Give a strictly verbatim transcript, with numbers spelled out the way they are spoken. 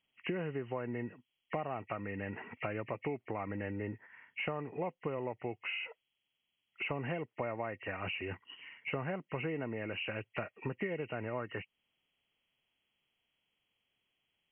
työhyvinvoinnin parantaminen tai jopa tuplaaminen, niin se on loppujen lopuksi se on helppo ja vaikea asia. Se on helppo siinä mielessä, että me tiedetään jo oikeasti